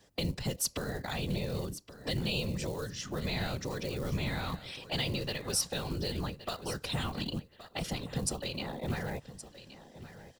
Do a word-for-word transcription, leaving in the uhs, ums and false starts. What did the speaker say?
in Pittsburgh. I knew the name George Romero, George A. Romero, and I knew that it was filmed in like Butler County, I think, Pennsylvania. Am I right? Pennsylvania. Am I right?